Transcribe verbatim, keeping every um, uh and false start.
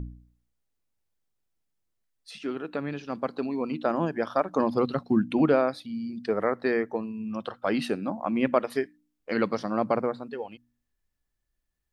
Sí, yo creo que también es una parte muy bonita, ¿no? De viajar, conocer otras culturas y integrarte con otros países, ¿no? A mí me parece, en lo personal, una parte bastante bonita.